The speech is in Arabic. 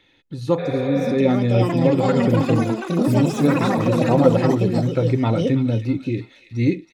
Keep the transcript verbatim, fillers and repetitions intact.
بالظبط كده. انت بالظبط، اللي هو انت يعني هيكون برضو حاجه في ال- في هتعمل ال- في في النص كده، في النص في النص الطعام هيبقى حلو جدا. يعني انت تجيب معلقتين دقيق، دقيق